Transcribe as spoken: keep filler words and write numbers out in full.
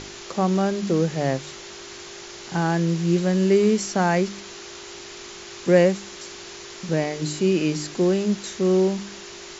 common to have unevenly sized breasts when she is going through